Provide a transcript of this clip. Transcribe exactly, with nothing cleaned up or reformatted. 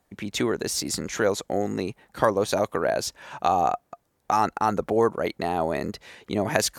T P Tour this season, trails only Carlos Alcaraz uh, on on the board right now, and you know has